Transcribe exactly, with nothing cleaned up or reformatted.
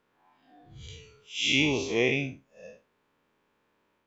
She was very